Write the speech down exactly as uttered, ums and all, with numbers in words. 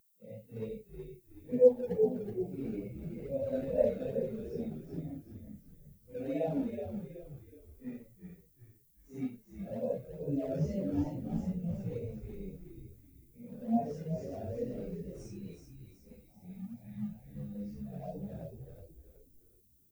Este, pero, pero, eh, es bastante la historia que yo sigo. Pero digamos, digamos, digamos, sí, sí, a veces no sé, no sé, no sé, a veces no se sabe de decir,